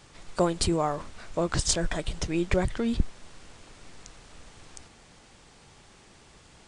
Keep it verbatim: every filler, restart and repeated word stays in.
going to our Rogue Star Tycoon three directory.